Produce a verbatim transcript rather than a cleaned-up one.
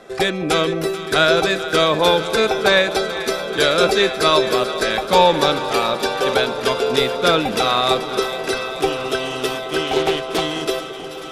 Kvinnan är inte hoofdstuk tijd. Je ziet wel wat er komen gaat. Je bent nog niet te laat.